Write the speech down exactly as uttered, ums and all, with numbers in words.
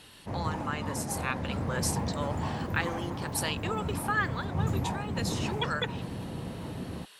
on my "this is happening" list until Eileen kept saying, "It'll be fun, why why don't we try this?" "Sure."